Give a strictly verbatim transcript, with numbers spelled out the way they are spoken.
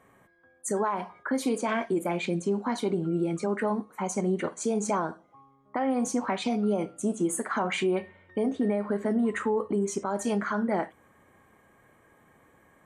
此外，科学家也在神经化学领域研究中发现了一种现象：当人心怀善念、积极思考时，人体内会分泌出令细胞健康的